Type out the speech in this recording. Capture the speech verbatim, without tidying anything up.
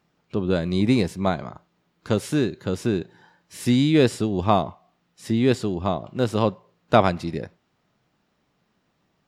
对不对？你一定也是卖嘛。可是可是十一月十五号十一月十五号那时候大盘几点？